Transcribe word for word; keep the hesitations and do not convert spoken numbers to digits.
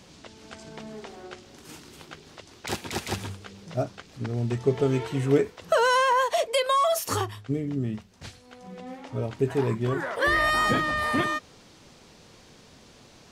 Ah, nous avons des copains avec qui jouer. Euh, des monstres! Oui, oui, oui. On va leur péter la gueule.